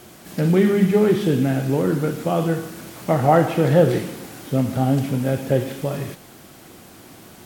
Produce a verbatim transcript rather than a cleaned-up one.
And we rejoice in that, Lord. But, Father, our hearts are heavy sometimes when that takes place.